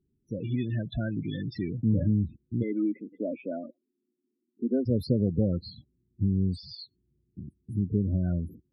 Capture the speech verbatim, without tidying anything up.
that he didn't have time to get into mm-hmm. that maybe we can flesh out. He does have several books. He's, he did have